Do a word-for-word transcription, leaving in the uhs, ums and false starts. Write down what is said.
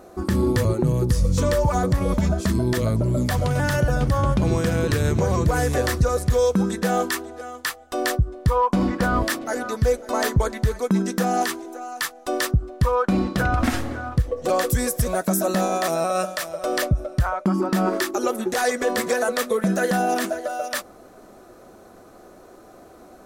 You are not. Show a groovy. You are groovy. I'm on element. I'm on element. Why baby just go book it down? Go book it down. How you dey make my body they go digital? Go digital. You're twisting a casala. I love you die, baby girl, I no go retire.